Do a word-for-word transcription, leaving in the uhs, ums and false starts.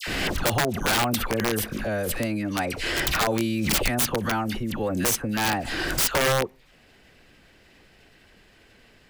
the whole brown Twitter uh, thing and like how we cancel brown people and this and that. So